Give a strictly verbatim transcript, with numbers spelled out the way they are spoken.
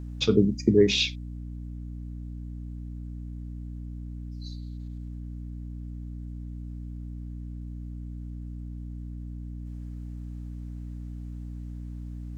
vždycky jdeš.